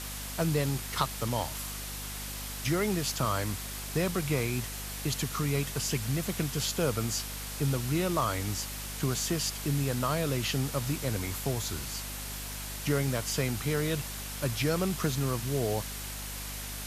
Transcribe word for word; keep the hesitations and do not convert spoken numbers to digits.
and then cut them off. During this time, their brigade is to create a significant disturbance in the rear lines to assist in the annihilation of the enemy forces. During that same period, a German prisoner of war